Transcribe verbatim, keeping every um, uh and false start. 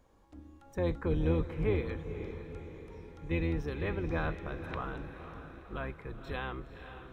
Take a look here. There is a level gap at one, like a jump.